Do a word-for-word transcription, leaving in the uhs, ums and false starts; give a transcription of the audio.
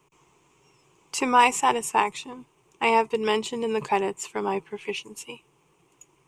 To my satisfaction, I have been mentioned in the credits for my proficiency.